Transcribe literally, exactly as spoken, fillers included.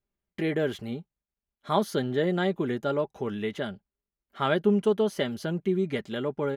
Traders न्ही? हांव संजय नायक उलयतालों खोर्लेच्यान. हांवें तुमचो तो सॅमसंग टीव्ही घेतलेलो पळय